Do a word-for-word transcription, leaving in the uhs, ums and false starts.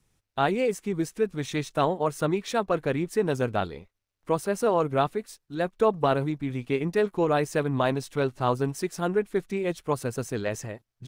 आइए इसकी विस्तृत विशेषताओं और समीक्षा पर करीब से नजर डालें। प्रोसेसर और ग्राफिक्स। लैपटॉप बारहवीं पीढ़ी के इंटेल कोर आई seven twelve thousand six hundred fifty H processor से लैस है,